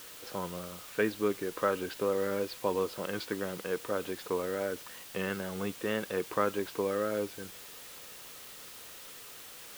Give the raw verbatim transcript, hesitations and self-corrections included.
It's on uh, Facebook at Project Still I Rise. Follow us on Instagram at Project Still I Rise. And on LinkedIn at Project Still I Rise. And